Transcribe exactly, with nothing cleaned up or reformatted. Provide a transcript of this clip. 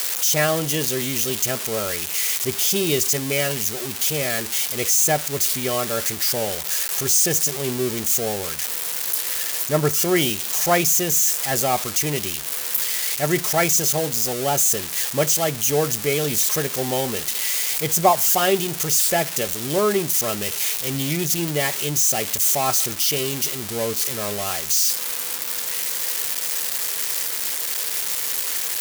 Challenges are usually temporary. The key is to manage what we can and accept what's beyond our control, persistently moving forward. Number three, crisis as opportunity. Every crisis holds a lesson, much like George Bailey's critical moment. It's about finding perspective, learning from it, and using that insight to foster change and growth in our lives.